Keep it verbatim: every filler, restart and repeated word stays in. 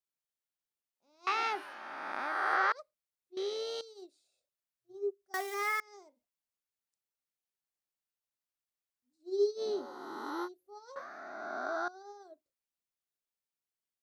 F. Fish. Pink color. G. G for goat.